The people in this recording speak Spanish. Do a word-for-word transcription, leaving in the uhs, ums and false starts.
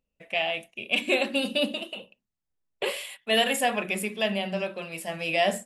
acá que me da risa porque sí planeándolo con mis amigas.